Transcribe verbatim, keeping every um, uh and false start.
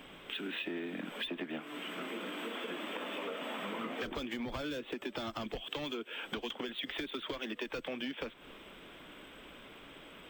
c'était bien. D'un point de vue moral, c'était un, important de, de retrouver le succès ce soir. Il était attendu face